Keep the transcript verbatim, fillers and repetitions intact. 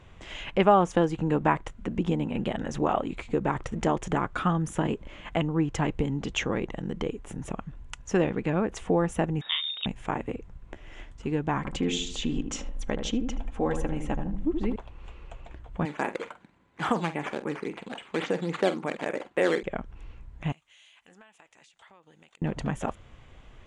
If all else fails, you can go back to the beginning again as well. You could go back to the delta dot com site and retype in Detroit and the dates and so on. So there we go. It's four seventy-seven point five eight. So you go back to your sheet, spreadsheet, four seventy-seven point five eight. Oh my gosh, that weighs way too much. four seventy-seven point five eight. There we go. Okay. As a matter of fact, I should probably make a note to myself.